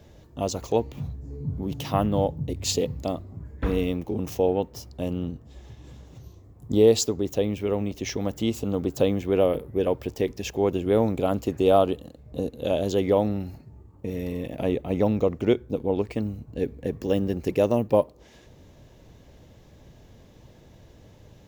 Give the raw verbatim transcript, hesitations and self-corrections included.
as a club. We cannot accept that um, going forward. And yes, there'll be times where I'll need to show my teeth, and there'll be times where, I, where I'll protect the squad as well. And granted, they are uh, as a young, uh, a, a younger group that we're looking at, at blending together. But